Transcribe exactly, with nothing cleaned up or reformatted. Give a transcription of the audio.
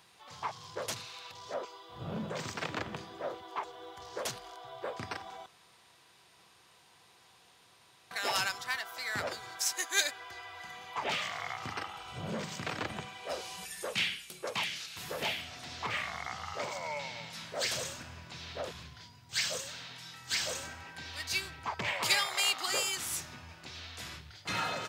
I'm trying to figure out moves. Would you kill me, please?